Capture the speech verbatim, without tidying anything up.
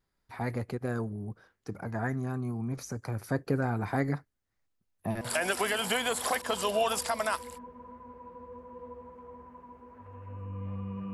حاجة كده وتبقى جعان يعني ونفسك هفاك كده على حاجة. And we're going to do this quick because the water's coming up.